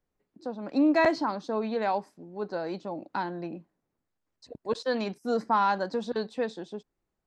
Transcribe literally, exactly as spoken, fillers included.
叫什么应该享受医疗服务的一种案例，就不是你自发的，就是确实是